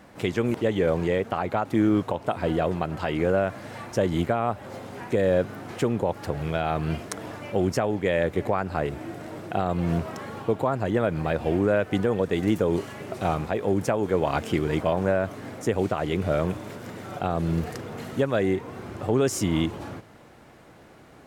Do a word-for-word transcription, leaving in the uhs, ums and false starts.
其中一樣嘢大家都覺得係有問題嘅啦，就係而家嘅中國同誒澳洲嘅嘅關係，誒個關係因為唔係好咧，變咗我哋呢度誒喺澳洲嘅華僑嚟講咧，即係好大影響。誒，因為好多時